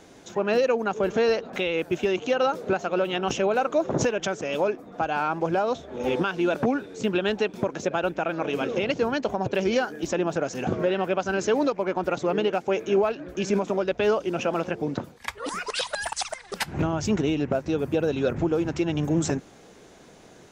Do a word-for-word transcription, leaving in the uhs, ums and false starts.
Fue Medero, una fue el Fede, que pifió de izquierda. Plaza Colonia no llegó al arco. Cero chance de gol para ambos lados. Eh, más Liverpool, simplemente porque se paró en terreno rival. En este momento jugamos tres días y salimos cero a cero. Veremos qué pasa en el segundo, porque contra Sudamérica fue igual. Hicimos un gol de pedo y nos llevamos los tres puntos. No, es increíble el partido que pierde Liverpool. Hoy no tiene ningún sentido.